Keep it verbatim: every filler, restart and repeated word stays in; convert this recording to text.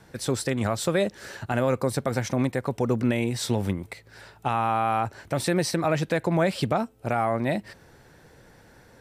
jsou stejný hlasově, anebo dokonce pak začnou mít jako podobný slovník. A tam si myslím ale, že to je jako moje chyba reálně,